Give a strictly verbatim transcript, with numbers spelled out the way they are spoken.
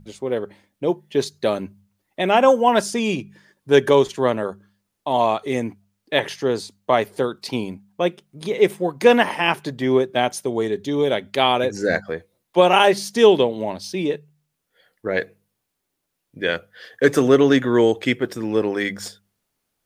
just whatever. Nope, just done. And I don't want to see the Ghost Runner uh, in extras by thirteen. Like, if we're going to have to do it, that's the way to do it. I got it. Exactly. But I still don't want to see it. Right. Yeah. It's a Little League rule. Keep it to the Little Leagues.